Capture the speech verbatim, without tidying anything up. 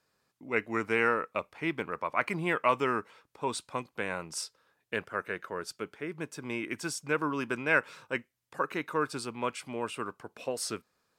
like, were there a Pavement ripoff? I can hear other post-punk bands in Parquet Courts, but Pavement, to me, it's just never really been there. Like, Parquet Courts is a much more sort of propulsive